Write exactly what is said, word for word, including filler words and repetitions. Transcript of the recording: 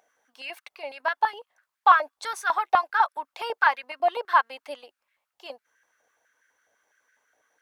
gift କିଣିବା ପାଇଁ ପାଞ୍ଚଶହ ଟଙ୍କା ଉଠେଇ ପାରିବି ବୋଲି ଭାବିଥିଲି, କିନ୍ତୁ